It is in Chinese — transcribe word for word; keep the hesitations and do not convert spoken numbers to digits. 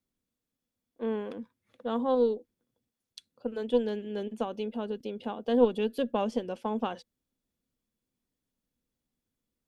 嗯，然后可能就能能早订票就订票，但是我觉得最保险的方法是